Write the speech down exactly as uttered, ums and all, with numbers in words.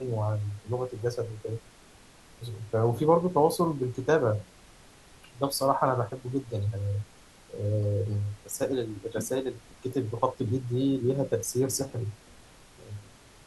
وعن لغة الجسد وكده. ف- وفي برضه تواصل بالكتابة، ده بصراحة أنا بحبه جدا يعني. آه، الرسائل الرسائل اللي بتتكتب بخط الإيد دي ليها تأثير سحري.